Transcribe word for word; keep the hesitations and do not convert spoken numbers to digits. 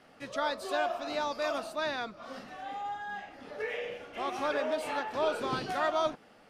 To try and set up for the Alabama Slam. Oh, Clement misses a clothesline. Garbo